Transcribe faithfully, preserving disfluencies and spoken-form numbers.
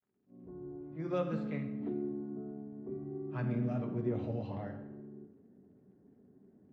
You love this game? I mean, love it with your whole heart.